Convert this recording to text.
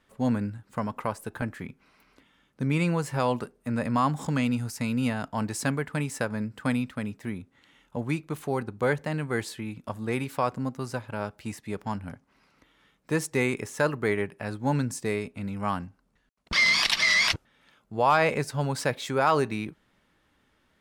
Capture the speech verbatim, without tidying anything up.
women from across the country. The meeting was held in the Imam Khomeini Hosseiniya on December twenty-seventh, twenty twenty-three, a week before the birth anniversary of Lady Fatimatul Zahra, peace be upon her. This day is celebrated as Women's Day in Iran. Why is homosexuality